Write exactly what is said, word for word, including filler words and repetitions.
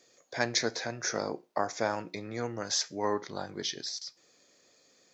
Panchatantra are found in numerous world languages.